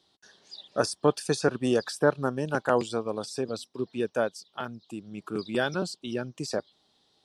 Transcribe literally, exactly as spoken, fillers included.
Es pot fer servir externament a causa de les seves propietats antimicrobianes i antisèptiques.